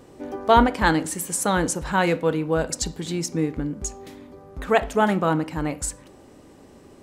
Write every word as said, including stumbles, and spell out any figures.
Biomechanics is the science of how your body works to produce movement. Correct running biomechanics